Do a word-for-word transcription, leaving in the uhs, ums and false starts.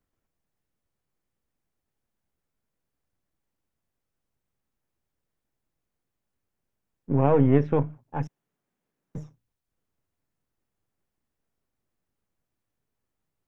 Wow, y eso, así es.